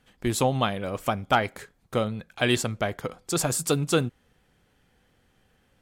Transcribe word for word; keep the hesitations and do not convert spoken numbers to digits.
比如说买了范戴克跟艾利森贝克，这才是真正